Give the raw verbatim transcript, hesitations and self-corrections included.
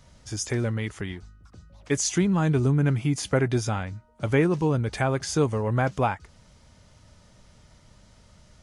is tailor-made for you. Its streamlined aluminum heat spreader design, available in metallic silver or matte black.